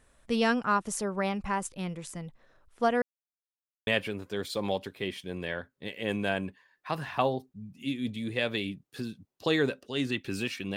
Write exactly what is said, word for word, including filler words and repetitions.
The young officer ran past Anderson, fluttering. Imagine that there's some altercation in there. And then how the hell do you have a player that plays a position that